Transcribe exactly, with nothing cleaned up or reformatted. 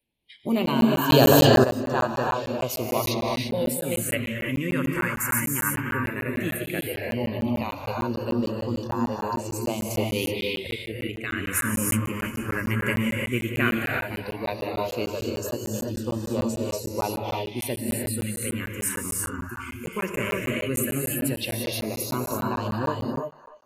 Una nave via la figura di Thunder presso Washington, mentre il New York Times segnala come la ratifica del nome di Carter potrebbe incontrare le resistenze dei repubblicani su momenti particolarmente delicati per quanto riguarda la difesa degli Stati Uniti di fronte a ostili sui quali gli Stati Uniti sono impegnati e sono santi. E qualche eco di questa notizia c'è anche sulla stampa online.